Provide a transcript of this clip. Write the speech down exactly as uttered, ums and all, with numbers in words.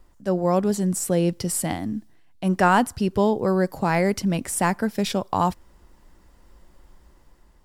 the world was enslaved to sin, and God's people were required to make sacrificial offerings.